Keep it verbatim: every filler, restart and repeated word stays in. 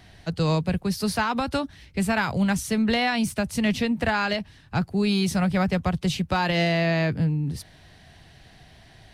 per questo sabato, che sarà un'assemblea in stazione centrale a cui sono chiamati a partecipare eh,